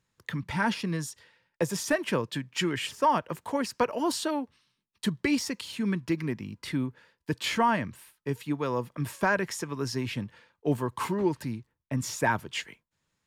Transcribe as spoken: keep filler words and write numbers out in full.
compassion is as essential to Jewish thought, of course, but also to basic human dignity, to the triumph, if you will, of emphatic civilization over cruelty and savagery.